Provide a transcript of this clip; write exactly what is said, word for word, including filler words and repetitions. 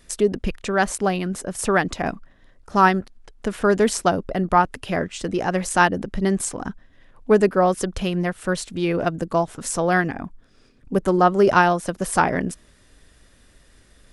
through the picturesque lanes of Sorrento, climbed the further slope, and brought the carriage to the other side of the peninsula, where the girls obtained their first view of the Gulf of Salerno, with the lovely Isles of the Sirens